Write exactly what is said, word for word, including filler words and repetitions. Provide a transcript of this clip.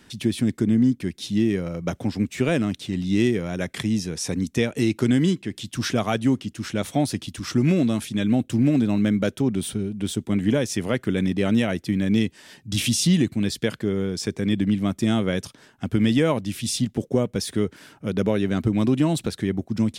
situation économique qui est euh, bah, conjoncturelle, hein, qui est liée à la crise sanitaire et économique, qui touche la radio, qui touche la France et qui touche le monde. Hein. Finalement, tout le monde est dans le même bateau de ce, de ce point de vue-là. Et c'est vrai que l'année dernière a été une année difficile et qu'on espère que cette année deux mille vingt et un va être un peu meilleure. Difficile, pourquoi ? Parce que euh, d'abord, il y avait un peu moins d'audience, parce qu'il y a beaucoup de gens qui